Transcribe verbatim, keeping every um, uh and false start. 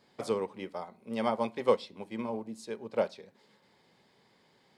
Bardzo ruchliwa, nie ma wątpliwości. Mówimy o ulicy Utracie.